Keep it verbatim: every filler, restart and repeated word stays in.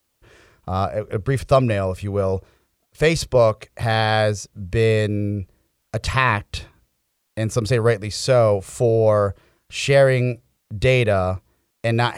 Uh, a, a brief thumbnail, if you will. Facebook has been attacked, and some say rightly so, for sharing data and not